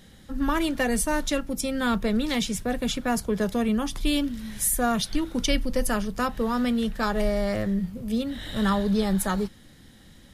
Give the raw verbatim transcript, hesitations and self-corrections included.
M-ar interesa, cel puțin pe mine și sper că și pe ascultătorii noștri, să știu cu ce îi puteți ajuta pe oamenii care vin în audiență.